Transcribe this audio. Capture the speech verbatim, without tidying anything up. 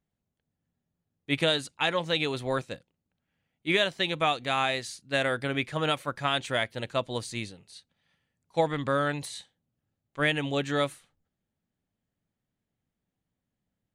because I don't think it was worth it. You got to think about guys that are going to be coming up for contract in a couple of seasons. Corbin Burns, Brandon Woodruff.